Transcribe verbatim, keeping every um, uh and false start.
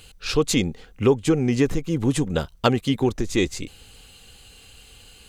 সচিন, লোকজন নিজে থেকেই বুঝুক না আমি কি করতে চেয়েছি।